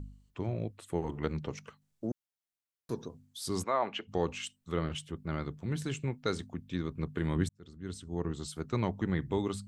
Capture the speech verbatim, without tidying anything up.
от твоя гледна точка? Съзнавам, че повече време ще ти отнеме да помислиш, но тези, които идват на Прима Виста, разбира се, говорих за света, но ако има и български